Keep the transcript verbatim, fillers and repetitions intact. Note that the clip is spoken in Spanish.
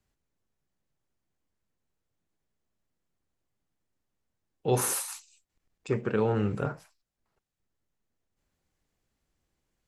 Uf, qué pregunta.